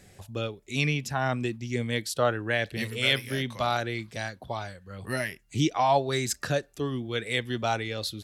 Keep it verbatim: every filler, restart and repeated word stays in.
But any time that D M X started rapping, everybody, everybody got, got quiet, bro. Right. He always cut through what everybody else was